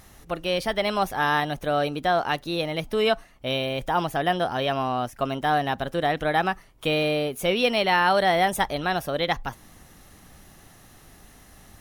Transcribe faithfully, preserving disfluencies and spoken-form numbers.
porque ya tenemos a nuestro invitado aquí en el estudio. Eh, estábamos hablando, habíamos comentado en la apertura del programa, que se viene la obra de danza En Manos Obreras Pas-